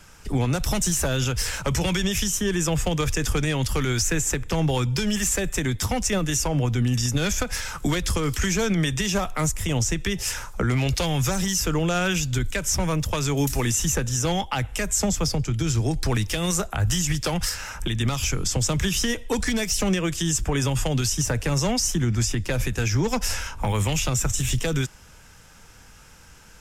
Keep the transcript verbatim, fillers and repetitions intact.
ou en apprentissage. Pour en bénéficier, les enfants doivent être nés entre le seize septembre deux mille sept et le trente et un décembre deux mille dix-neuf ou être plus jeunes mais déjà inscrits en C P. Le montant varie selon l'âge de quatre cent vingt-trois euros pour les six à dix ans à quatre cent soixante-deux euros pour les quinze à dix-huit ans. Les démarches sont simplifiées. Aucune action n'est requise pour les enfants de six à quinze ans si le dossier C A F est à jour. En revanche, un certificat de